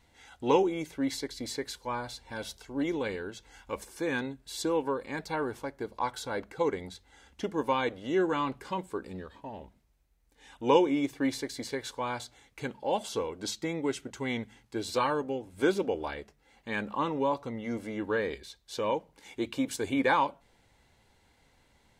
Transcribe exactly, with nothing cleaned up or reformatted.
Low E three sixty-six glass has three layers of thin silver anti-reflective oxide coatings to provide year-round comfort in your home. Low E three sixty-six glass can also distinguish between desirable visible light and unwelcome U V rays, so it keeps the heat out